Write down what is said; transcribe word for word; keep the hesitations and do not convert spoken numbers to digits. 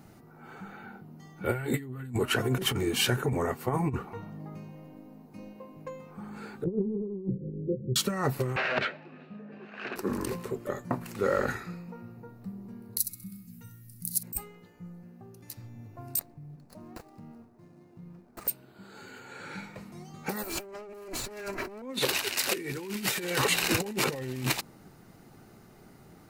Uh, you very much. I think it's only the second one I found. Starfire. Put that there. It only takes one coin